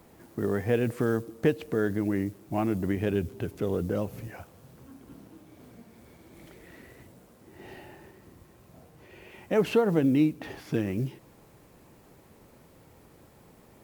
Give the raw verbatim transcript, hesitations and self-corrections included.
We were headed for Pittsburgh, and we wanted to be headed to Philadelphia. It was sort of a neat thing.